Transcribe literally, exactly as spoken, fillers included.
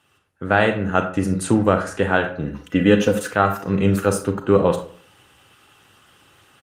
Weiden hat diesen Zuwachs gehalten, die Wirtschaftskraft und Infrastruktur aus